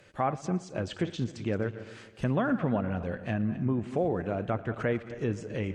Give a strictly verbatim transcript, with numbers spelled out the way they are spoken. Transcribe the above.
Protestants as Christians together can learn from one another and move forward. Uh, Doctor Kreeft is a